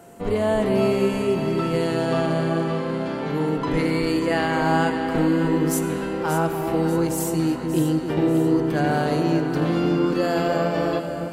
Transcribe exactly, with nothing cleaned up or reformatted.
Prea areia golpeia a cruz, a foice inculta e dura.